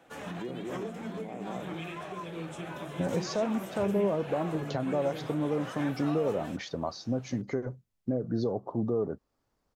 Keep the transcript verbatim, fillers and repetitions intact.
Ya eser miktarda var. Ben de kendi araştırmalarım sonucunda öğrenmiştim aslında. Çünkü ne bize okulda öğret